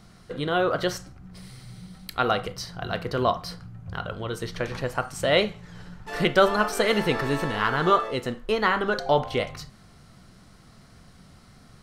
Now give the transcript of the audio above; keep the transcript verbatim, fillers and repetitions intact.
But, you know, I just... I like it. I like it a lot. Now then, what does this treasure chest have to say? It doesn't have to say anything because it's an inanimate, it's an inanimate object.